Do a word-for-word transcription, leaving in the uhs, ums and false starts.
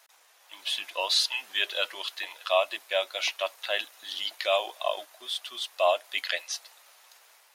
Im Südosten wird er durch den Radeberger Stadtteil Liegau-Augustusbad begrenzt.